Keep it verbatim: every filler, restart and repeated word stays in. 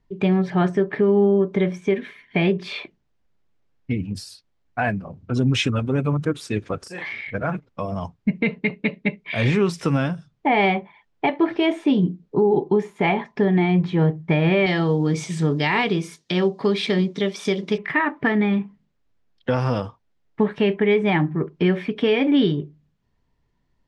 E tem uns hostels que o travesseiro fede. Que isso? Ah, não. Fazer mochilão, eu vou levar uma pra você, pode ser? Será? Ou não? É justo, né? É, é porque assim, o, o certo, né, de hotel, esses lugares, é o colchão e o travesseiro ter capa, né? Aham. Porque, por exemplo, eu fiquei ali.